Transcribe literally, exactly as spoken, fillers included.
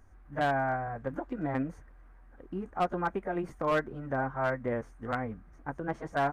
the the documents, it automatically stored in the hard disk drive. Ato na siya sa